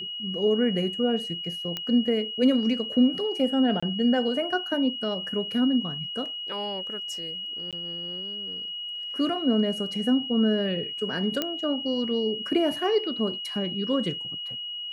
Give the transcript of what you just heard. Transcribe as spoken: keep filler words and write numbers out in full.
너를 내줘야 할 수 있겠어. 근데 왜냐면 우리가 공동 재산을 만든다고 생각하니까 그렇게 하는 거 아닐까? 어, 그렇지. 음, 그런 면에서 재산권을 좀 안정적으로 그래야 사회도 더 잘 이루어질 것 같아.